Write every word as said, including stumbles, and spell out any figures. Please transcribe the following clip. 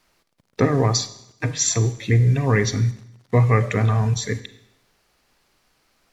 There was absolutely no reason for her to announce it.